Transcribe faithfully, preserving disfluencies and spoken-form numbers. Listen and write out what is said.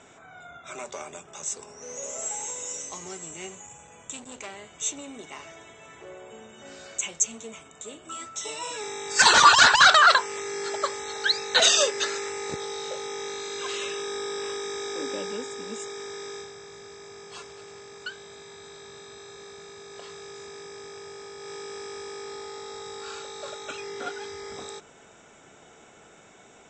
하나도 안 아파서. 어머니는 끼니가 힘입니다. 잘 챙긴 한 끼.